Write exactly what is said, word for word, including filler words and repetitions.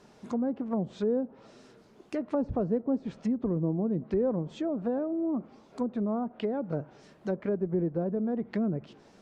Como é que vão ser? O que é que vai se fazer com esses títulos no mundo inteiro se houver uma, continuar a queda da credibilidade americana?